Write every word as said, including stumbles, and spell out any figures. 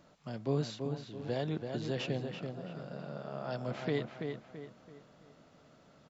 My most, most valued possession, uh, I'm afraid